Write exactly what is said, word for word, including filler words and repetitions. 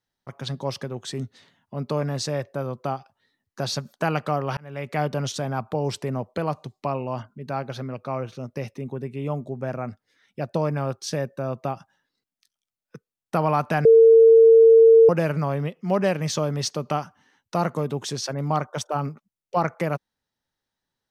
Parkkasen kosketuksiin. On toinen se, että tota, tässä, tällä kaudella hänelle ei käytännössä enää postiin ole pelattu palloa, mitä aikaisemmilla kaudella tehtiin kuitenkin jonkun verran. Ja toinen on se, että tota, tavallaan tämän modernisoimis tota, tarkoituksissa niin Markkasta on parkkeerattu